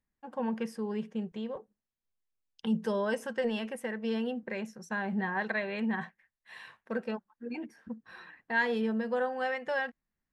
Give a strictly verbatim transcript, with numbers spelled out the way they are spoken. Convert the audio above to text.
como que su distintivo y todo eso tenía que ser bien impreso, ¿sabes? Nada al revés, nada. Porque un evento, ay, yo me acuerdo de un evento